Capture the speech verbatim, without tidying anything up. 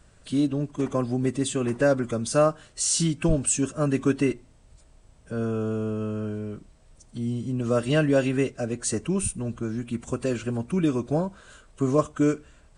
qui est donc quand vous mettez sur les tables comme ça, s'il tombe sur un des côtés, euh, il, il ne va rien lui arriver avec cette housse, donc euh, vu qu'il protège vraiment tous les recoins, vous pouvez voir que